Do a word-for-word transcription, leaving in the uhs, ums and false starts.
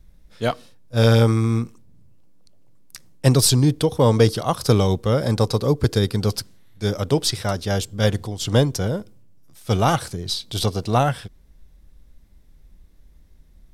Ja. Um, en dat ze nu toch wel een beetje achterlopen. En dat dat ook betekent dat de adoptiegraad juist bij de consumenten verlaagd is. Dus dat het lager